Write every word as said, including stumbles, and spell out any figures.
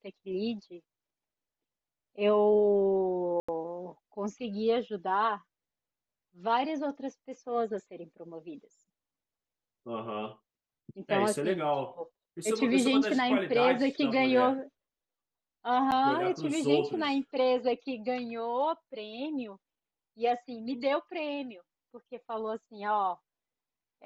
Tech Lead, eu consegui ajudar várias outras pessoas a serem promovidas. Aham. Então, é, isso assim, é legal. Tipo, isso eu tive gente na empresa que ganhou... Aham, eu tive gente outros. na empresa que ganhou prêmio e, assim, me deu prêmio, porque falou assim, ó,